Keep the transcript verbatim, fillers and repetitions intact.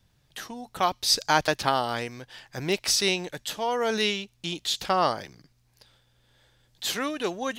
two cups at a time, mixing thoroughly each time. Through the wood